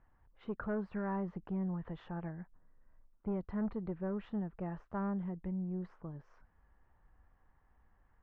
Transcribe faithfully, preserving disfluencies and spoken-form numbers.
She closed her eyes again with a shudder. The attempted devotion of Gaston had been useless.